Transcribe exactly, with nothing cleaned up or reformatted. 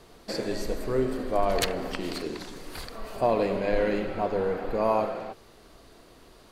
Blessed is the fruit of thy womb, Jesus. Holy Mary, Mother of God,